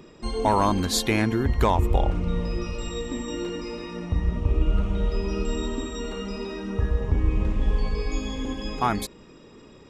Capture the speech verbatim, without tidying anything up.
are on the standard golf ball. I'm